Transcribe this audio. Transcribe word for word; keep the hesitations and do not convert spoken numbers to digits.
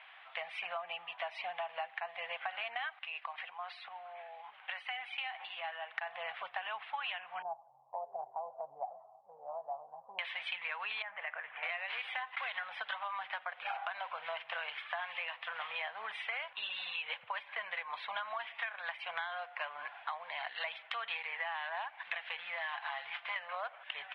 Extensiva una invitación al alcalde de Palena, que confirmó su presencia, y al alcalde de Futaleufú y algunas otras autoridades. Hola, buenos días. Yo soy Silvia William, de la colectividad galesa. Bueno, nosotros vamos a estar participando con nuestro stand de gastronomía dulce, y después tendremos una muestra relacionada a una, la historia heredada referida al Stedbot, que